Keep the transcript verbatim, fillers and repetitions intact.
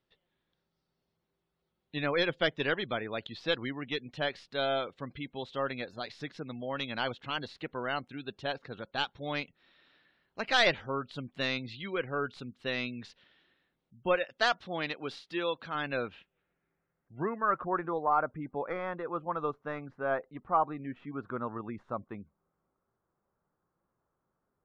you know, it affected everybody. Like you said, we were getting texts uh, from people starting at like six in the morning, and I was trying to skip around through the text because at that point, like I had heard some things, you had heard some things, but at that point it was still kind of rumor according to a lot of people, and it was one of those things that you probably knew she was going to release something